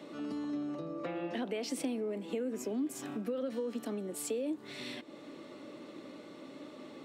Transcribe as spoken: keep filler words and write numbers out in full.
Radijsjes zijn gewoon heel gezond, boordevol vitamine C.